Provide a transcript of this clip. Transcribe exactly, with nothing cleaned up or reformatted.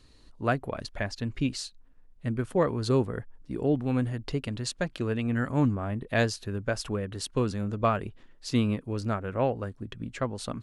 likewise passed in peace, and before it was over, the old woman had taken to speculating in her own mind as to the best way of disposing of the body, seeing it was not at all likely to be troublesome.